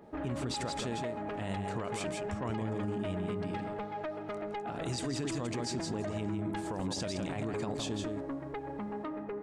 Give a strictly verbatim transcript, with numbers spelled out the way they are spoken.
infrastructure and corruption, primarily in India. Uh, his research projects have led him from studying agriculture